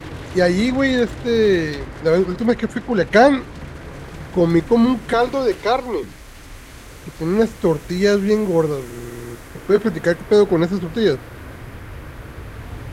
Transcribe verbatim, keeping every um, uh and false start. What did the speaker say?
Y ahí, güey, este, la última vez que fui a Culiacán, comí como un caldo de carne. Que tiene unas tortillas bien gordas, güey. ¿Puedes platicar qué pedo con esas tortillas?